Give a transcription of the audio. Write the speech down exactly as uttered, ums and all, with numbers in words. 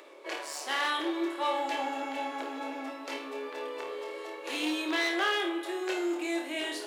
and cold. He may learn to give his